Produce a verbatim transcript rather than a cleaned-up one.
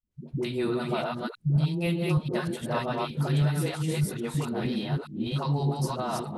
っていう、なんか、人間的にはちょっとあまり感じやすいアクセス良くない過去物が